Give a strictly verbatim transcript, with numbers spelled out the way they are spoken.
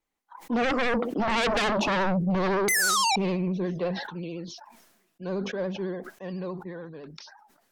No hope, no adventure, no kings or destinies, no treasure, and no pyramids.